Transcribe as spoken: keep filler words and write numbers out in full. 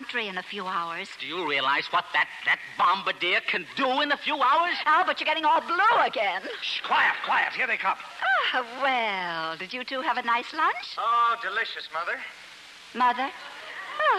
in a few hours. Do you realize what that, that bombardier can do in a few hours? Albert, you're getting all blue again. Shh, quiet, quiet. Here they come. Oh, well, did you two have a nice lunch? Oh, delicious, Mother. Mother?